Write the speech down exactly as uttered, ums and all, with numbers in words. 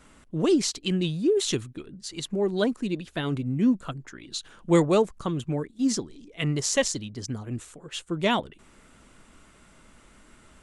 Waste in the use of goods is more likely to be found in new countries, where wealth comes more easily and necessity does not enforce frugality.